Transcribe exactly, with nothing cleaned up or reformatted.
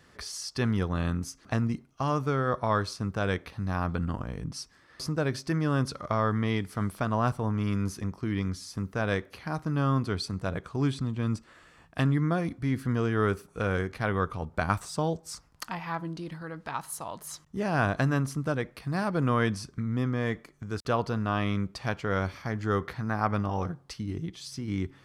stimulants, and the other are synthetic cannabinoids. Synthetic stimulants are made from phenylethylamines, including synthetic cathinones or synthetic hallucinogens. And you might be familiar with a category called bath salts. I have indeed heard of bath salts. Yeah, and then synthetic cannabinoids mimic this delta nine tetrahydrocannabinol, or T H C,